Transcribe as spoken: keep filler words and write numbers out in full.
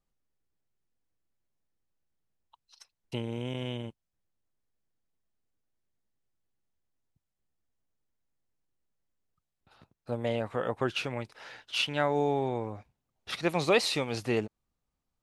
Sim. Também, eu, cur- eu curti muito. Tinha o. Acho que teve uns dois filmes dele.